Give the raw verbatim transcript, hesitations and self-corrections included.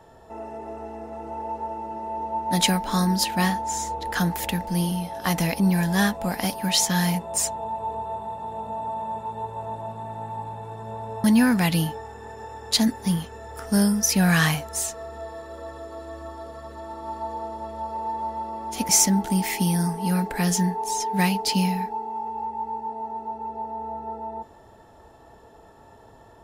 Let your palms rest comfortably either in your lap or at your sides. When you're ready, gently close your eyes. Take a simply feel your presence right here.